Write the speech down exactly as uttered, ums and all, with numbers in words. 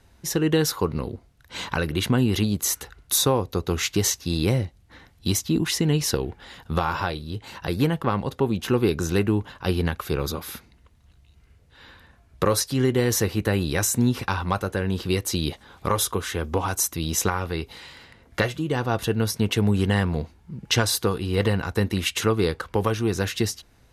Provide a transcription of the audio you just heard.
se lidé shodnou. Ale když mají říct, co toto štěstí je, jistí už si nejsou, váhají a jinak vám odpoví člověk z lidu a jinak filozof. Prostí lidé se chytají jasných a hmatatelných věcí, rozkoše, bohatství, slávy. Každý dává přednost něčemu jinému. Často i jeden a tentýž člověk považuje za štěstí